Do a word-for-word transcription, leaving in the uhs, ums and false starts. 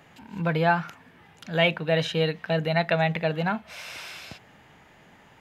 बढ़िया, लाइक वगैरह शेयर कर देना, कमेंट कर देना।